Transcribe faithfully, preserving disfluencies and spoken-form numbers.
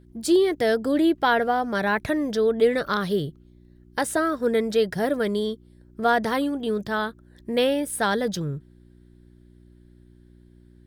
जीअं त गुड़ी पाड़वा मराठनि जो ॾिणु आहे, असां हुननि जे घरि वञी वाधायूं ॾियूं था नएं साल जूं।